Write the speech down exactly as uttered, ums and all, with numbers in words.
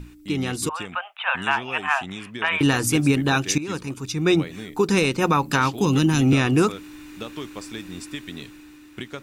Tin nhắn số vẫn trở lại ngân hàng. Đây là diễn biến đáng chú ý ở thành phố Hồ Chí Minh. Cụ thể, theo báo cáo của Ngân hàng Nhà nước,